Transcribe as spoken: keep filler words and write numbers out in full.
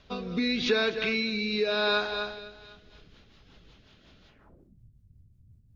شقيا